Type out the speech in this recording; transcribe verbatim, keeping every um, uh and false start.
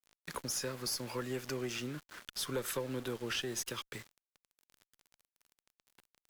et conserve son relief d'origine sous la forme de rochers escarpés.